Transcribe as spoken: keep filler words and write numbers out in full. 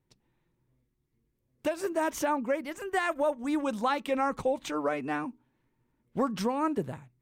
Doesn't that sound great? Isn't that what we would like in our culture right now? We're drawn to that.